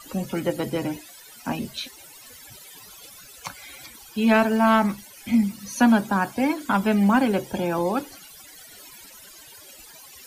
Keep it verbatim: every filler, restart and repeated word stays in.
punctul de vedere aici. Iar la sănătate avem Marele Preot,